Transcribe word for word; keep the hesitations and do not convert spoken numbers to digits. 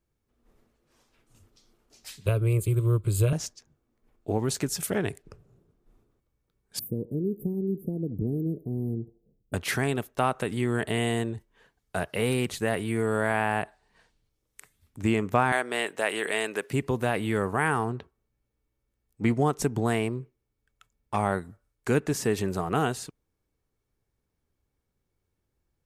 That means either we're possessed or we're schizophrenic. So anytime you try to blame it on a train of thought that you were in, an age that you were at, the environment that you're in, the people that you're around, we want to blame our good decisions on us.